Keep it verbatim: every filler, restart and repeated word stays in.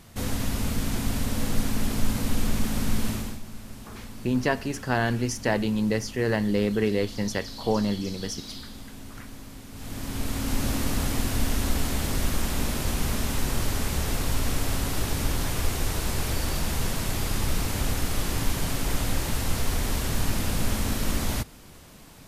Pinchak is currently studying industrial and labor relations at Cornell University.